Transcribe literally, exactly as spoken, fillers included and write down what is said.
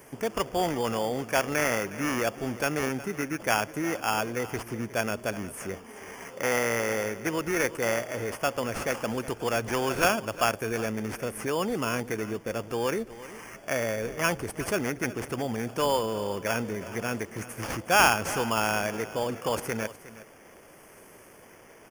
che propongono un carnet di appuntamenti dedicati alle festività natalizie. Eh, devo dire che è stata una scelta molto coraggiosa da parte delle amministrazioni ma anche degli operatori eh, e anche specialmente in questo momento grande, grande criticità, insomma le, i costi energetici.